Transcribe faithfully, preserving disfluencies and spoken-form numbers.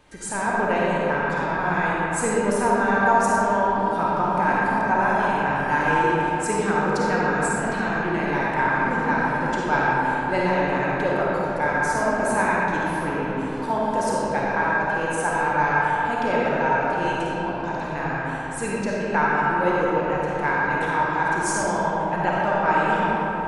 ศึกษาผู้ใดเห็นตามขาไปซึ่งผู้สามารถตอบสนองความต้องการของตลาดแห่งต่างใดซึ่งเขาจะนำมาเสนอทางอยู่ในรายการเรื่องราวในปัจจุบันและรายการเกี่ยวกับโครงการสอนภาษาอังกฤษฟรีของกระทรวงการต่างประเทศสหรัฐให้แก่บรรดาประเทศที่กำลังพัฒนาซึ่งจะติดตามมาด้วยบทบรรณาธิการในข่าวภาคที่สองอันดับต่อไป